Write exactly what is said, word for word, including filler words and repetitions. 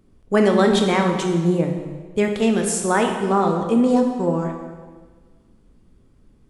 When the luncheon hour drew near, there came a slight lull in the uproar.